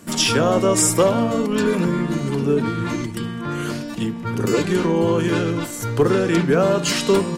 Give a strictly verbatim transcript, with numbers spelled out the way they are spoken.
час оставленных вдали. И про героев, про ребят, что